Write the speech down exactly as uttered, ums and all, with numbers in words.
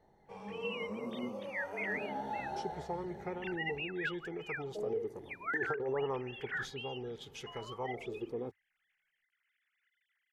Przypisanymi karami umownymi, jeżeli ten etap nie zostanie wykonany. Harmonogram podpisywany czy przekazywany przez wykonawcę